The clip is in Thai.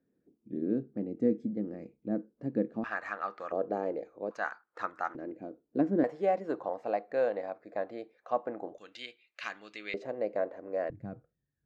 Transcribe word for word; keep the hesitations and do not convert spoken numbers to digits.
หรือแมเนเจอร์คิดยังไงและถ้าเกิดเขาหาทางเอาตัวรอดได้เนี่ยเขาก็จะทำตามนั้นครับลักษณะที่แย่ที่สุดของ slacker เนี่ยครับคือการที่เขาเป็นกลุ่มคนที่ขาด motivation ในการทำงานครับ